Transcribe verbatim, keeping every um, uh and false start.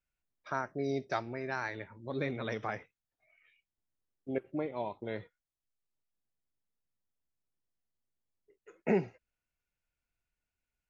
ภาคนี้จำไม่ได้เลยครับว่าเล่นอะไรไปนึกไม่ออกเลย